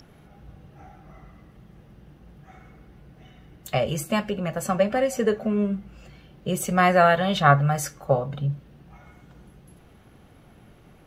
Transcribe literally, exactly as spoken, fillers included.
É, isso tem a pigmentação bem parecida com esse mais alaranjado, mais cobre.